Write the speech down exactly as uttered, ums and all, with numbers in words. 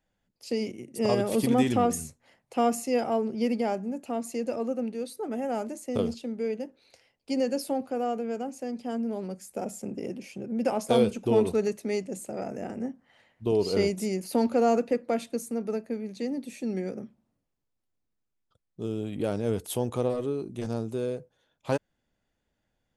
Şey, e, Sabit o fikirli zaman değilim tavs benim. tavsiye al, yeri geldiğinde tavsiye de alırım diyorsun ama herhalde senin Tabii. için böyle yine de son kararı veren sen kendin olmak istersin diye düşünüyorum. Bir de Aslan Burcu Evet, doğru. kontrol etmeyi de sever yani. Doğru, Şey evet. değil, son kararı pek başkasına bırakabileceğini düşünmüyorum. Ee, yani evet, son kararı genelde